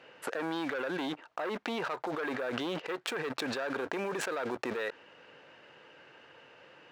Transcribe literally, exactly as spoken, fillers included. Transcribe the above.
ಎಂಇಗಳಲ್ಲಿ IP ಹಕ್ಕುಗಳಿಗಾಗಿ ಹೆಚ್ಚು ಹೆಚ್ಚು ಜಾಗೃತಿ ಮೂಡಿಸಲಾಗುತ್ತಿದೆ.